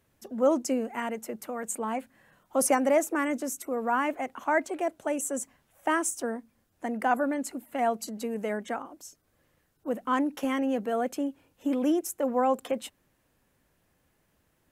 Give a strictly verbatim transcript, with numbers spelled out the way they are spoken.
will do attitude towards life, Jose Andres manages to arrive at hard-to-get places faster than governments who fail to do their jobs. With uncanny ability, he leads the World Kitchen